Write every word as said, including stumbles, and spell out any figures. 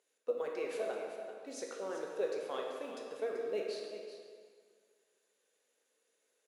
But my dear fellow, it is a climb of thirty-five feet at the very least.